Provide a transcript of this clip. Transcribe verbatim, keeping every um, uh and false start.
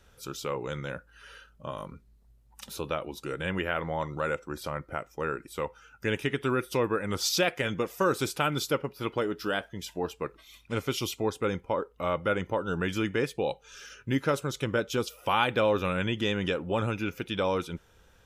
or so in there. Um, so that was good. And we had him on right after we signed Pat Flaherty. So I'm going to kick it to Rich Stoiber in a second. But first, it's time to step up to the plate with DraftKings Sportsbook, an official sports betting part, uh, betting partner of Major League Baseball. New customers can bet just five dollars on any game and get one hundred fifty dollars in